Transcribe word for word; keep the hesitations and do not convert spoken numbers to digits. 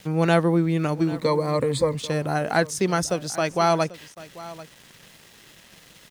Whenever we, you know, we would go out or some shit, I, I'd see myself just like, wow, like,